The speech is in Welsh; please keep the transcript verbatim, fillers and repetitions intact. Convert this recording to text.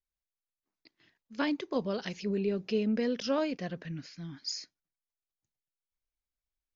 Faint o bobl aeth i wylio gêm bêl-droed ar y penwythnos?